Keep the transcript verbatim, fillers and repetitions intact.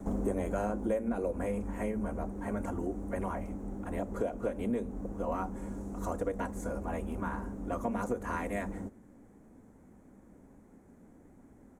ยังไงก็เล่นอารมณ์ให้ให้มันแบบให้มันทะลุไปหน่อยอันนี้เผื่อเผื่อนิดนึงเผื่อว่าเขาจะไปตัดเสริมอะไรอย่างนี้มาแล้วก็มาร์คสุดท้ายเนี่ย